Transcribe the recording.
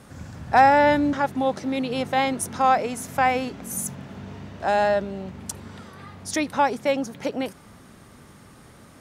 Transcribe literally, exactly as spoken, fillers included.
Um, have more community events, parties, fetes, um, street party things with picnics.